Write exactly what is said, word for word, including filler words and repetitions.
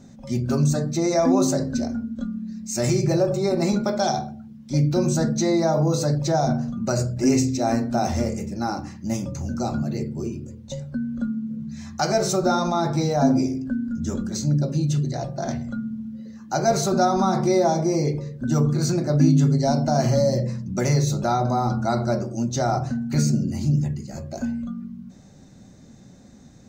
कि तुम सच्चे या वो सच्चा, सही गलत ये नहीं पता कि तुम सच्चे या वो सच्चा, बस देश चाहता है इतना, नहीं भूखा मरे कोई बच्चा। अगर सुदामा के आगे जो कृष्ण कभी झुक जाता है, अगर सुदामा के आगे जो कृष्ण कभी झुक जाता है, बड़े सुदामा का कद ऊंचा कृष्ण नहीं घट जाता है।